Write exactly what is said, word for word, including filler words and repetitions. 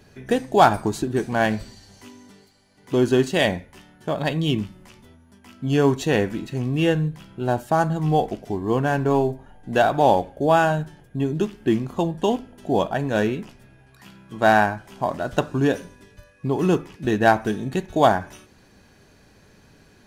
Kết quả của sự việc này. Với giới trẻ, các bạn hãy nhìn. Nhiều trẻ vị thành niên là fan hâm mộ của Ronaldo đã bỏ qua những đức tính không tốt của anh ấy và họ đã tập luyện, nỗ lực để đạt được những kết quả.